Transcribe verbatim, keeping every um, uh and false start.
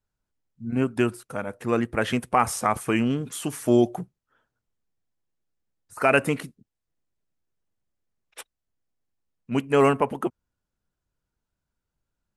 Meu Deus, cara, aquilo ali pra gente passar foi um sufoco. Os caras têm que. Muito neurônio pra pouca.